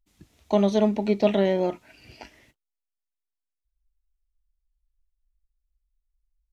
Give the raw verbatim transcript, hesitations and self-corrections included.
conocer un poquito alrededor.